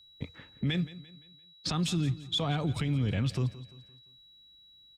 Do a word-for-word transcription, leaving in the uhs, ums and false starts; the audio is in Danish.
Men samtidig så er Ukraine et andet sted.